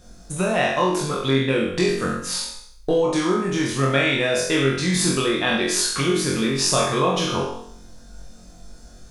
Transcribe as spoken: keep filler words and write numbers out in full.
Is there ultimately no difference? Or do images remain as irreducibly and exclusively psychological?